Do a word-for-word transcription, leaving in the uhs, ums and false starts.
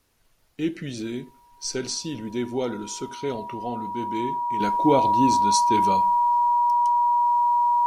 Épuisée, celle-ci lui dévoile le secret entourant le bébé et la couardise de Steva.